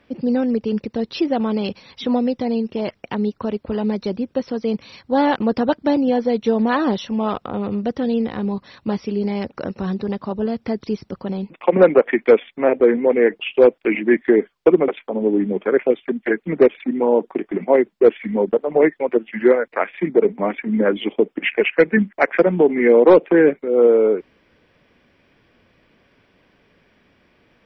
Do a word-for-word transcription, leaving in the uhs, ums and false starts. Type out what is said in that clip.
اطمینان میدین که تا چی زمانه شما میتونین که امی کاریکولم جدید بسازین و مطابق به نیاز جامعه شما بتونین اما مسئولین پوهنتون کابل تدریس بکنین؟ کاملا دقیق است. ما به عنوان یک استاد تجربه که خود متاسفانه با این معترف هستیم که این درسی ما کاریکولم های درسی ما برنامه‌ای که ما در جریان تحصیل برای محصلین از خود پیشکش کردیم اکثرا با معیارات